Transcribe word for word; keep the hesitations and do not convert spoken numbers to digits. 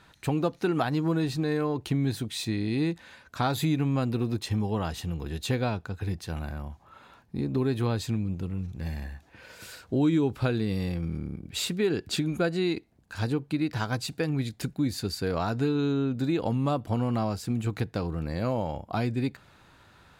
정답들 많이 보내시네요. 김미숙 씨. 가수 이름만 들어도 제목을 아시는 거죠. 제가 아까 그랬잖아요. 이 노래 좋아하시는 분들은. 네. 오이오팔 님. 십 일 지금까지 가족끼리 다 같이 백뮤직 듣고 있었어요. 아들들이 엄마 번호 나왔으면 좋겠다고 그러네요. 아이들이